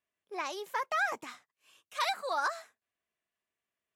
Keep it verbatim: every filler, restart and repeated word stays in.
来一发大的，开火！